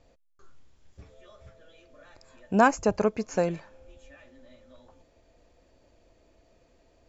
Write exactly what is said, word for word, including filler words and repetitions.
настя тропицель